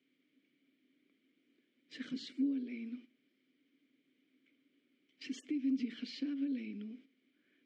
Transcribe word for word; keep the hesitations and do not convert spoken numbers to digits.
שחשבו עלינו, שסטיבן ג'י חשב עלינו,